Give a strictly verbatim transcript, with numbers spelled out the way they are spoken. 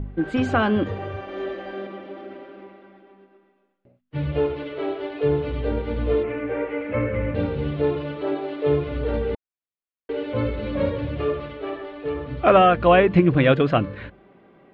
之身。Hello， 各位聽眾朋友早晨。